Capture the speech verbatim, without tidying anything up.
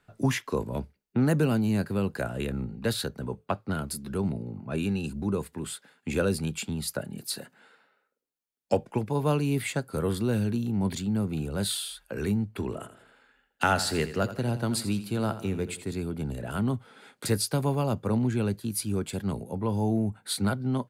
Uškovo nebyla nijak velká, jen deset nebo patnáct domů a jiných budov plus železniční stanice. Obklopoval ji však rozlehlý modřínový les Lintula a světla, která tam svítila i ve čtyři hodiny ráno, představovala pro muže letícího černou oblohou snadno